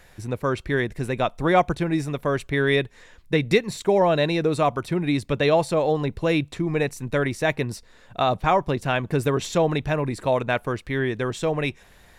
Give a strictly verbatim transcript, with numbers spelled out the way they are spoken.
in the first period because they got three opportunities in the first period. They didn't score on any of those opportunities, but they also only played two minutes and thirty seconds of power play time because there were so many penalties called in that first period. There were so many